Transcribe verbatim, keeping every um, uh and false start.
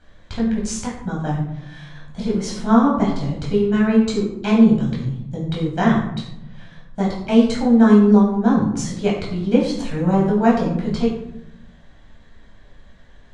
temperate stepmother that it was far better to be married to anybody than do that, that eight or nine long months had yet to be lived through ere the wedding could take